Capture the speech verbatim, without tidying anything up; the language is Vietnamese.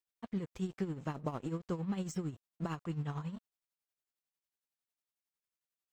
áp lực thi cử và bỏ yếu tố may rủi, bà Quỳnh nói.